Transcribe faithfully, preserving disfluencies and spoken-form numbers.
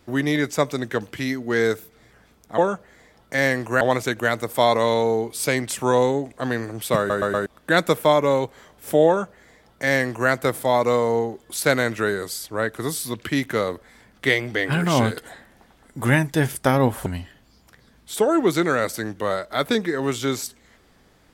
We needed something to compete with our and I want to say Grand Theft Auto, Saints Row. I mean, I'm sorry, Grand Theft Auto four and Grand Theft Auto San Andreas, right? Because this is the peak of gangbanger I don't know. shit. Grand Theft Auto for me. Story was interesting, but I think it was just